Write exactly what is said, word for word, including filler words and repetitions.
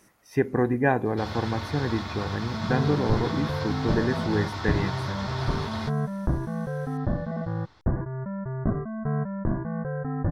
Si è prodigato alla formazione dei giovani, dando loro il frutto delle sue esperienze.